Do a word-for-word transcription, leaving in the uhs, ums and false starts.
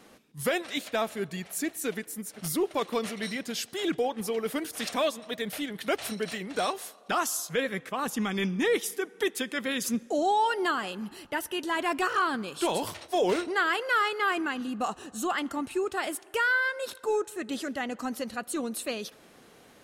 Wenn ich dafür die Zitzewitzens super konsolidierte Spielbodensohle fünfzigtausend mit den vielen Knöpfen bedienen darf? Das wäre quasi meine nächste Bitte gewesen. Oh nein, das geht leider gar nicht. Doch, wohl? Nein, nein, nein, mein Lieber. So ein Computer ist gar nicht gut für dich und deine Konzentrationsfähigkeit.